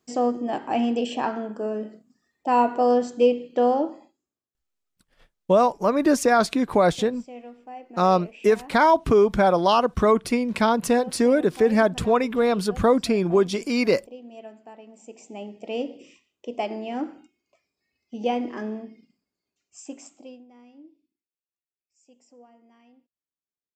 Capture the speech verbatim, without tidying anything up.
result na ay hindi siya angle. Tapos dito, well, let me just ask you a question. Um, if cow poop had a lot of protein content to it, if it had twenty grams of protein, would you eat it? Meron pa rin six ninety-three. Kita nyo? Yan ang six thirty-nine, six nineteen.